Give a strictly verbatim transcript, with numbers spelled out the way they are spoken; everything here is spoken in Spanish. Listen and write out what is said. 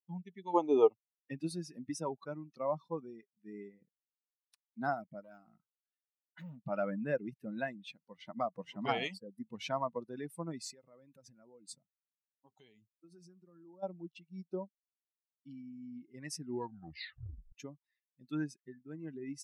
Es un típico vendedor. Entonces empieza a buscar un trabajo de, de nada, para, para vender, ¿viste? Online, por llamar, por llamar. Okay. O sea, tipo llama por teléfono y cierra ventas en la bolsa. Okay. Entonces entra a un lugar muy chiquito y en ese lugar mucho. Entonces el dueño le dice,